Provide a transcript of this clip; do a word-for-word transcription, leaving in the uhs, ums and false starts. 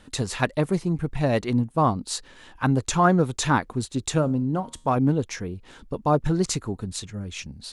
had everything prepared in advance, and the time of attack was determined not by military but by political considerations.